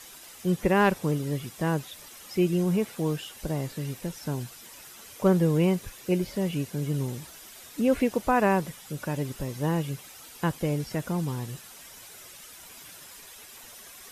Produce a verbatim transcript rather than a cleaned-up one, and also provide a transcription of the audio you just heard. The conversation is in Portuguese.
Entrar com eles agitados seria um reforço para essa agitação. Quando eu entro, eles se agitam de novo. E eu fico parada, com cara de paisagem, até eles se acalmarem.